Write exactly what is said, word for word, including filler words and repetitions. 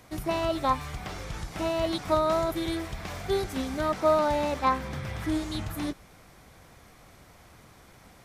生が抵抗する富士の声だ。秘密